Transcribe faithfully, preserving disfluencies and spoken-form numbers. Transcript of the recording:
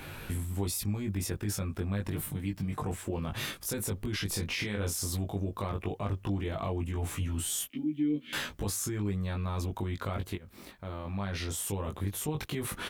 восьми-десяти сантиметрів від мікрофона. Все це пишеться через звукову карту Arturia Audio Fuse Studio. Посилення на звуковій карті майже сорок відсотків.